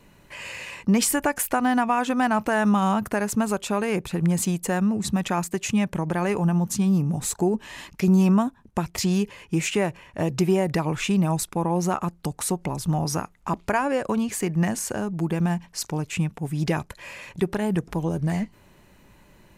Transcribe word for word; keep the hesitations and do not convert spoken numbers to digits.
Než se tak stane, navážeme na téma, které jsme začali před měsícem. Už jsme částečně probrali onemocnění mozku. K nim patří ještě dvě další, neosporóza a toxoplasmóza. A právě o nich si dnes budeme společně povídat. Dobré dopoledne.